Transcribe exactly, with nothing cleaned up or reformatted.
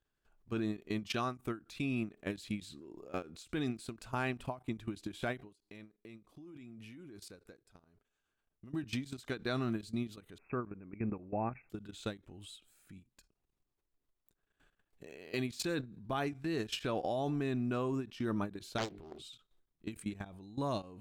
But in, in John thirteen, as he's uh, spending some time talking to his disciples, and including Judas at that time, remember Jesus got down on his knees like a servant and began to wash the disciples' feet. And he said, by this shall all men know that you are my disciples, if ye have love